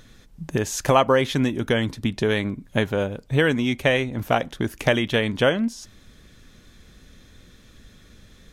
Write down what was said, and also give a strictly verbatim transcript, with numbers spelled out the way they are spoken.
this collaboration that you're going to be doing over here in the U K, in fact, with Kelly Jane Jones.